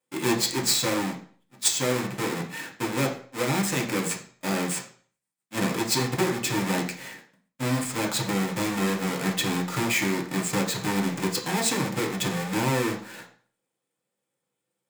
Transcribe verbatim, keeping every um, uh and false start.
it's it's so it's so important. But what what I think of of you know, it's important to like be flexible, be mobile, and to increase your, your flexibility. But it's also important to know